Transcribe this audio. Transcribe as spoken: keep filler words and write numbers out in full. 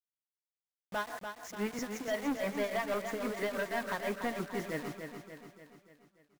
Zibilizazioaren gainbehera gauzegi bere horretan jarraitzen utzi zen.